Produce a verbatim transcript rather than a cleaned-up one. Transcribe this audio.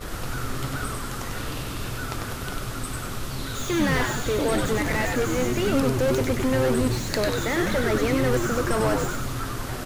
семнадцатый ордена Красной Звезды и методика Технологического центра военного собаководства.